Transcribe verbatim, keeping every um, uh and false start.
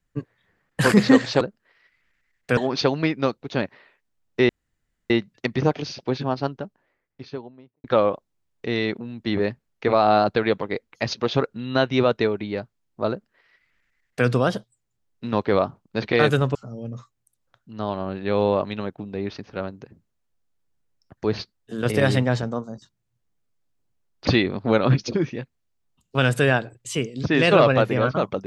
Porque se- se- según, según mi... No, escúchame. eh, empieza la clase después de Semana Santa y según me dice, claro, eh, un pibe que va a teoría, porque ese profesor nadie va a teoría, ¿vale? ¿Pero tú vas? No que va. Es que, Antes no puedo. Ah, bueno. no, no, yo a mí no me cunde ir, sinceramente. Pues Los tiras en eh, casa entonces. sí, bueno, estudia. Bueno, estudiar. Sí, Sí, solo leerlo la por práctica, encima, solo la ¿no? práctica.